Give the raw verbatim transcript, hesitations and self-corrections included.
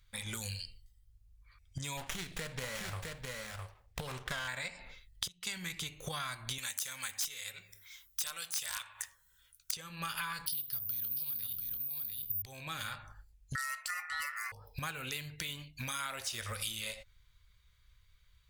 i lum nyo ki te dero te dero pol kare kikeme ki kwa gin acama acel calo cak cam ma a ki kabedo moni kabedo moni boma malo lim piny maro cito iye.